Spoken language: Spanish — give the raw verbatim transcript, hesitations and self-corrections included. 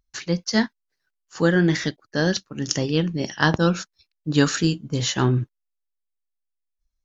flecha fueron ejecutadas por el taller de Adolphe Geoffroy Deschamps.